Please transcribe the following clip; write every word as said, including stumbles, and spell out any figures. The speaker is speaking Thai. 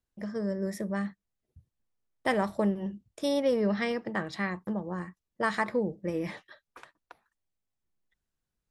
ก็คือรู้สึกว่าแต่ละคนที่รีวิวให้ก็เป็นต่างชาติต้องบอกว่าราคาถูกเลย